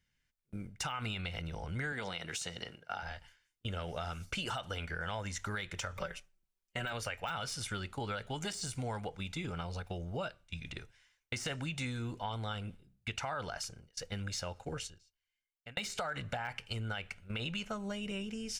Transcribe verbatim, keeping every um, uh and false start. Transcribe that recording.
Tommy Emmanuel and Muriel Anderson and, uh, you know, um, Pete Huttlinger and all these great guitar players. And I was like, wow, this is really cool. They're like, well, this is more what we do. And I was like, well, what do you do? They said, we do online guitar lessons and we sell courses. And they started back in like maybe the late eighties.